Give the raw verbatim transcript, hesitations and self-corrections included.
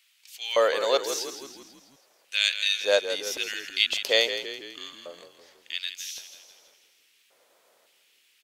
for an ellipse that is at the center H K, um, and it's